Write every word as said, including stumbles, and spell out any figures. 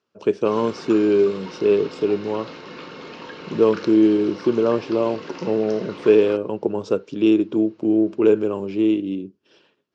Préférence, heu, c'est c'est le noir. Donc heu, ce mélange-là, on on on fait on commence à piler le tout pour pour les mélanger et